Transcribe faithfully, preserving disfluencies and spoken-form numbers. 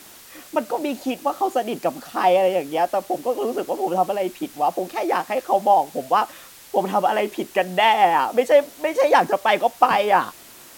มันก็มีคิดว่าเขาสนิทกับใครอะไรอย่างเงี้ย แต่ผมก็รู้สึกว่าผมทำอะไรผิดวะ ผมแค่อยากให้เขาบอกผมว่าผมทำอะไรผิดกันแน่อะ ไม่ใช่ ไม่ใช่อยากจะไปก็ไปอะ